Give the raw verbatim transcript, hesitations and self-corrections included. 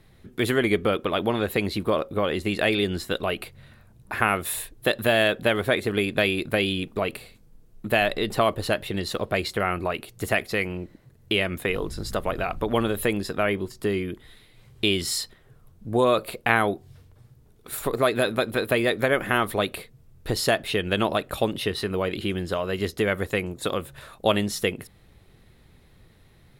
It's a really good book, but like one of the things you've got got is these aliens that like have that they're they're effectively they they like their entire perception is sort of based around like detecting E M fields and stuff like that. But one of the things that they're able to do is work out for, like they they they don't have like perception. They're not like conscious in the way that humans are. They just do everything sort of on instinct.